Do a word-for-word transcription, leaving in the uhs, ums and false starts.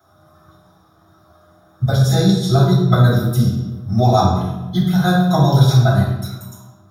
Vesteix l'hàbit benedictí, molt ampli i plegat com el de sant Benet.